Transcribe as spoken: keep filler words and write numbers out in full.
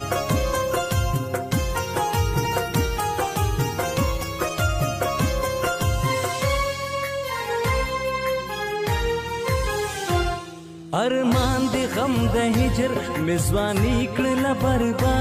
अरमान दी गम the हिजर मेजबानी कड़ला बर्बाद